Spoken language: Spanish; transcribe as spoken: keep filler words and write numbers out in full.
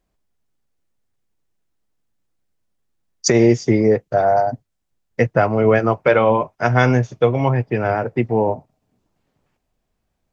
Sí, sí, está, está muy bueno, pero ajá, necesito como gestionar tipo